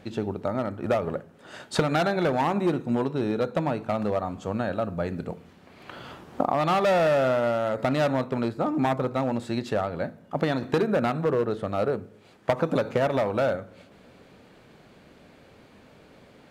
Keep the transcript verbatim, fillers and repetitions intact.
சிகிச்சை கொடுத்தாங்க, இதாகலை. சில நேரங்களில் வாந்தி இருக்கும் பொழுது இரத்தமாய் கலந்து வர ஆரம்பிச்சோன்னே எல்லோரும் பயந்துட்டோம். அதனால் தனியார் மருத்துவமனைக்கு தான் மாத்திரை தான் ஒன்றும் சிகிச்சை ஆகலை. அப்போ எனக்கு தெரிந்த நண்பர் ஒரு சொன்னார், பக்கத்தில் கேரளாவில்